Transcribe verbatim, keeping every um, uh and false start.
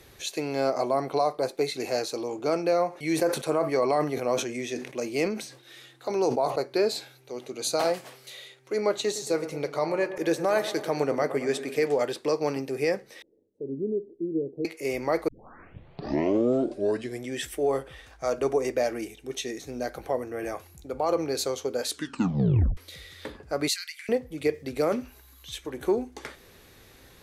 Interesting uh, alarm clock that basically has a little gun down. Use that to turn up your alarm. You can also use it to play games. Come a little box like this, throw it to the side. Pretty much this is everything that comes with it. It does not actually come with a micro U S B cable. I just plug one into here. So the unit either take a micro or you can use four uh, double A battery, which is in that compartment right now. At the bottom there's also that speaker. Uh, beside the unit you get the gun. It's pretty cool.